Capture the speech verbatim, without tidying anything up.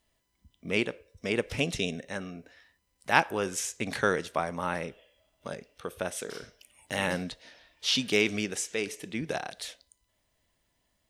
made a made a painting, and that was encouraged by my like professor, and she gave me the space to do that.